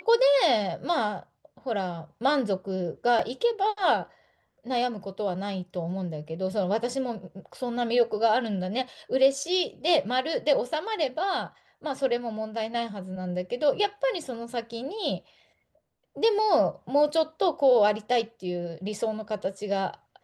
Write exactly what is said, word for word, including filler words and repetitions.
こで、まあ、ほら、満足がいけば、悩むことはないと思うんだけど、その私もそんな魅力があるんだね。嬉しいで、丸で収まれば、まあそれも問題ないはずなんだけど、やっぱりその先に、でももうちょっとこうありたいっていう理想の形が